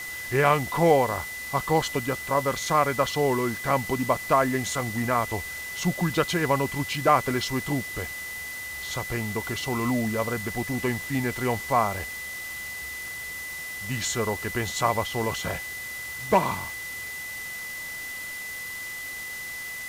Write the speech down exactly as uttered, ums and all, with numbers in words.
E ancora, a costo di attraversare da solo il campo di battaglia insanguinato su cui giacevano trucidate le sue truppe, sapendo che solo lui avrebbe potuto infine trionfare. Dissero che pensava solo a sé. Bah!